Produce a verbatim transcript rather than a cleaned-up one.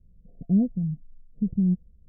Awesome. He smiled.